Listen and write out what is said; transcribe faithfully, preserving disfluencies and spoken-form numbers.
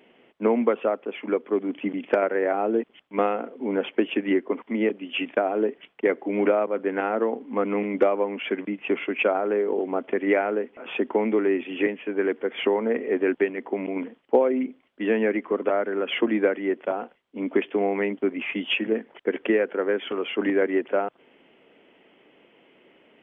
non basata sulla produttività reale, ma una specie di economia digitale che accumulava denaro ma non dava un servizio sociale o materiale secondo le esigenze delle persone e del bene comune. Poi bisogna ricordare la solidarietà in questo momento difficile, perché attraverso la solidarietà